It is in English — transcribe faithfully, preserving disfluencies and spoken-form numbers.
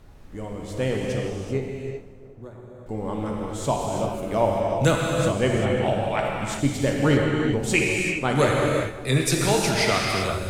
Y'all understand what y'all get? Right. Going, I'm not gonna soften it up for y'all. No. So they be like, oh, like, you speak that real. You don't see it. Like, right. And it's a culture shock for them.